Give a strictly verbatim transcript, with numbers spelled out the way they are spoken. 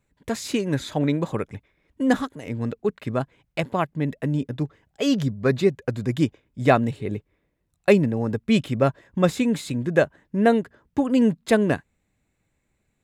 ꯇꯁꯦꯡꯅ ꯁꯥꯎꯅꯤꯡꯕ ꯍꯧꯔꯛꯂꯦ꯫ ꯅꯍꯥꯛꯅ ꯑꯩꯉꯣꯟꯗ ꯎꯠꯈꯤꯕ ꯑꯦꯄꯥꯔꯠꯃꯦꯟꯠ ꯑꯅꯤ ꯑꯗꯨ ꯑꯩꯒꯤ ꯕꯖꯦꯠ ꯑꯗꯨꯗꯒꯤ ꯌꯥꯝꯅ ꯍꯦꯜꯂꯤ꯫ ꯑꯩꯅ ꯅꯉꯣꯟꯗ ꯄꯤꯈꯤꯕ ꯃꯁꯤꯡꯁꯤꯡꯗꯨꯗ ꯅꯪ ꯄꯨꯛꯅꯤꯡ ꯆꯪꯅ